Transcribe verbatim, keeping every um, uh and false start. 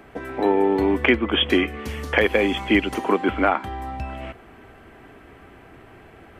継続して開催しているところですが、